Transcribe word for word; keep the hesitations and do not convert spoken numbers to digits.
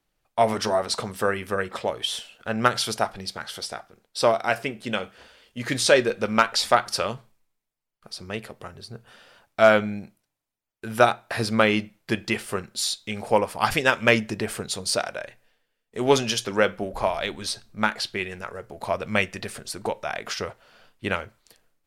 other drivers come very, very close. And Max Verstappen is Max Verstappen. So I think, you know, you can say that the Max factor, that's a makeup brand, isn't it? Um, that has made the difference in qualifying. I think that made the difference on Saturday. It wasn't just the Red Bull car. It was Max being in that Red Bull car that made the difference, that got that extra, you know,